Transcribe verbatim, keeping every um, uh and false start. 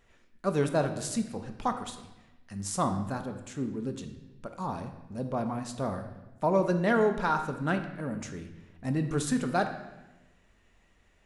others that of deceitful hypocrisy, and some that of true religion. But I, led by my star, follow the narrow path of knight-errantry, and in pursuit of that